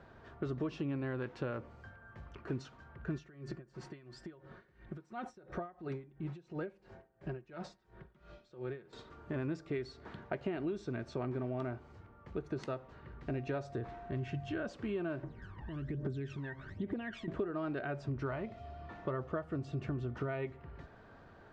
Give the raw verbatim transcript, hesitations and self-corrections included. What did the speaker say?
there's a bushing in there that uh, cons constrains against the stainless steel. If it's not set properly, you just lift and adjust, so it is. And in this case, I can't loosen it, so I'm going to want to lift this up and adjust it. And you should just be in a, in a good position there. You can actually put it on to add some drag, but our preference in terms of drag